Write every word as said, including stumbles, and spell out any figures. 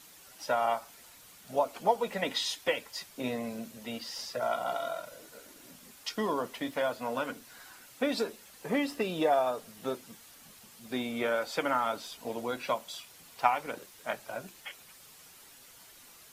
uh, what what we can expect in this uh, tour of two thousand eleven. Who's it? Who's the uh, the the uh, seminars or the workshops targeted at, David?